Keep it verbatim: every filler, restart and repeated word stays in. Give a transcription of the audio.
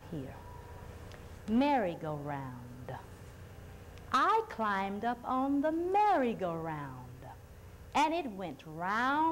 here. Merry-go-round. I climbed up on the merry-go-round, and it went round